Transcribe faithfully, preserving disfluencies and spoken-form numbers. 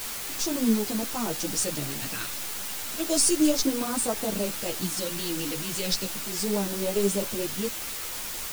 Shumë minuta më parë që bisedojnë me ta. Ndërkohë Sidney është në masa të rrethë izolimi, lëvizja është e kufizuar në një rezerv për ditë